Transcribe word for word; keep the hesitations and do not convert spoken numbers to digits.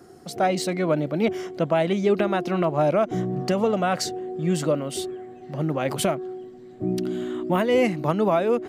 अवस्था आइसक्यो भने पनि तपाईँले एउटा मात्र नभएर डबल मार्क्स युज गर्नुहोस् भन्नुभएको छ। उहाँले भन्नुभयो